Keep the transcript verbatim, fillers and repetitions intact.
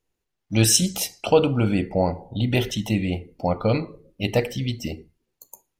Le site w w w point liberty t v point com est activité.